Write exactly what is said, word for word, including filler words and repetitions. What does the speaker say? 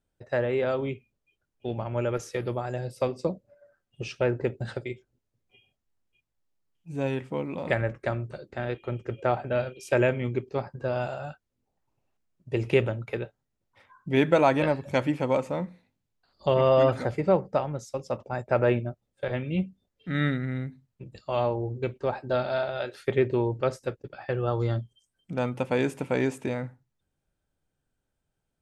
بتاعتها رايقة أوي، ومعمولة بس يا دوب عليها صلصة وشوية جبنة خفيفة. زي الفل اه. كانت جامدة. كانت كنت جبت واحدة سلامي وجبت واحدة بالجبن كده. بيبقى العجينة خفيفة بقى صح؟ اه مختلفة. خفيفة، وطعم الصلصة بتاعتها باينة، فاهمني؟ امم. اه وجبت واحدة آه، الفريدو باستا بتبقى حلوة أوي يعني. ده انت فيست فيست يعني.